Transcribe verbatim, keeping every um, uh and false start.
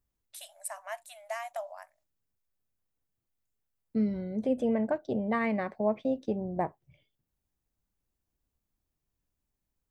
ขิงสามารถกินได้ต่อวันอืมจริงๆมันก็กินได้นะเพราะว่าพี่กินแบบ